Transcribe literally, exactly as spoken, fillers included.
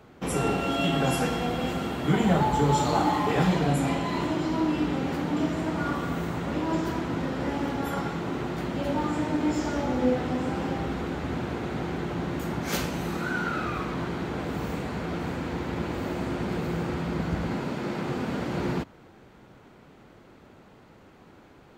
無理なご乗車はおやめください。